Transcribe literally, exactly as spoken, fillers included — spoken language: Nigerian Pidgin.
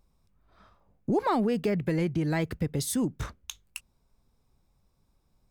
Woman wey get belle dey like pepper soup.